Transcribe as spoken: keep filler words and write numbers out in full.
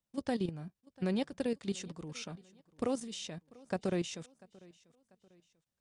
Вуталина, но некоторые кличут груша. Прозвище, которое еще